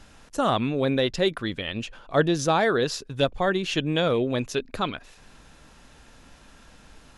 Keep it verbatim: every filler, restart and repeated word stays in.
Some, when they take revenge, are desirous the party should know whence it cometh.